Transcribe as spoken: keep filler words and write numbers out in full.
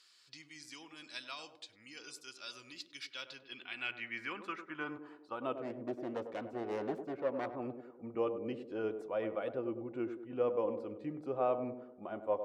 Divisionen erlaubt. Mir ist es also nicht gestattet, in einer Division zu spielen. Soll natürlich ein bisschen das Ganze realistischer machen, um dort nicht äh, zwei weitere gute Spieler bei uns im Team zu haben, um einfach